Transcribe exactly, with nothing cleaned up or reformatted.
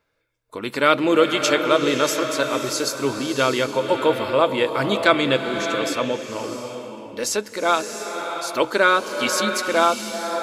Kolikrát mu rodiče kladli na srdce, aby sestru hlídal jako oko v hlavě a nikam ji nepouštěl samotnou. Desetkrát, stokrát, tisíckrát